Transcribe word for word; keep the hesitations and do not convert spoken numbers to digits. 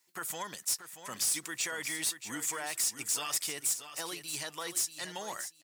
Performance, Performance from superchargers, from superchargers roof racks, roof exhaust racks, kits, exhaust L E D headlights, L E D and more.